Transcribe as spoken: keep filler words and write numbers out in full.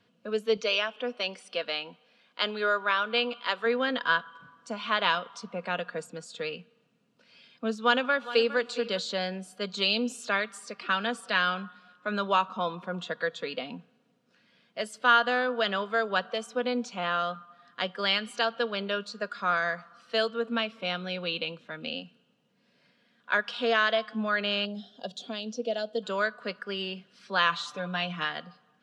It was the day after Thanksgiving, and we were rounding everyone up to head out to pick out a Christmas tree. It was one of our one favorite of our traditions that James starts to count us down from the walk home from trick-or-treating. As Father went over what this would entail, I glanced out the window to the car, filled with my family waiting for me. Our chaotic morning of trying to get out the door quickly flashed through my head.